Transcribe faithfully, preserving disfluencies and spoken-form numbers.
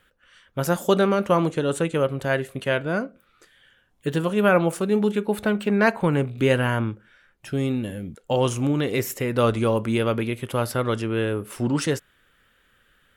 مثلا خود من تو همون کلاسایی که براتون تعریف می‌کردم اتفاقی برام افتاد این بود که گفتم که نکنه برم تو این آزمون استعدادیابیه و بگه که تو اصلا راجع به فروش است...